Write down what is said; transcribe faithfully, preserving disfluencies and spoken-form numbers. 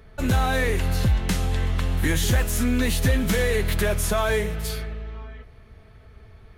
Neid. Wir schätzen nicht den Weg der Zeit.